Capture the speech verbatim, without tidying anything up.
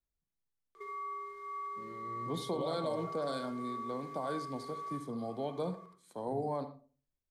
مم، بص والله، لو بصراحة. انت يعني لو انت عايز نصيحتي في الموضوع ده، فهو